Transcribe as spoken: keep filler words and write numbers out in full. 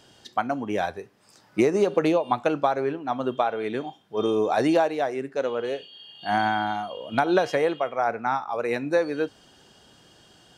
பண்ண முடியாது. எது எப்படியோ மக்கள் பார்வையிலும் நமது பார்வையிலும் ஒரு அதிகாரியாக இருக்கிறவர் நல்ல செயல்படுறாருன்னா அவர் எந்த வித